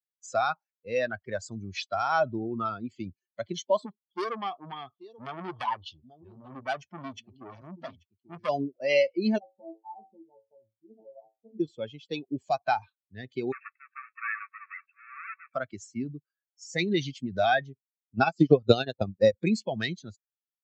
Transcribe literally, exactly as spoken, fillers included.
é na criação de um Estado, ou na, enfim, para que eles possam ter uma, uma, uma unidade, uma, uma unidade política que hoje não tem. Então, é, em relação a isso, a gente tem o Fatah, né, que é hoje enfraquecido, sem legitimidade, na Cisjordânia, é, principalmente na